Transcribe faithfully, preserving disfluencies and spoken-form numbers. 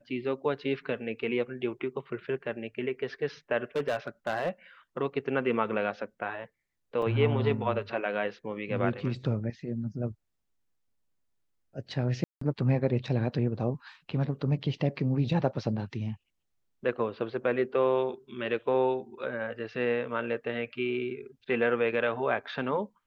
चीज़ों को अचीव करने के लिए, अपनी ड्यूटी को फुलफ़िल करने के लिए किस-किस स्तर पे जा सकता है और वो कितना दिमाग लगा सकता है। तो ये मुझे बहुत हाँ, अच्छा लगा इस मूवी के ये बारे में। चीज तो है वैसे मतलब। अच्छा वैसे मतलब तुम्हें अगर ये अच्छा लगा तो ये बताओ कि मतलब तुम्हें किस टाइप की मूवी ज्यादा पसंद आती है। देखो, सबसे पहले तो मेरे को अ, जैसे मान लेते हैं कि थ्रिलर वगैरह हो, एक्शन हो,